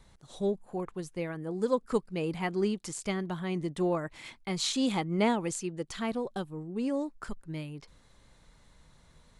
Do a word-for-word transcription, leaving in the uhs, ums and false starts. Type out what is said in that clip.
The whole court was there, and the little cookmaid had leave to stand behind the door, as she had now received the title of a real cookmaid.